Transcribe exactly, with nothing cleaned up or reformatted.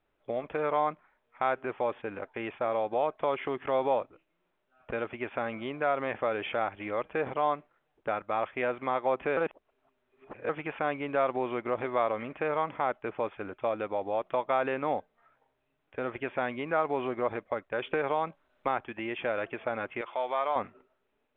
قم تهران، حد فاصله قیصرآباد تا شکرآباد. ترافیک سنگین در محور شهریار تهران در برخی از مقاطع. ترافیک سنگین در بزرگراه ورامین تهران، حد فاصله طالب آباد تا قلعه نو. ترافیک سنگین در بزرگراه پاکدشت تهران، محدوده شهرک صنعتی خاوران.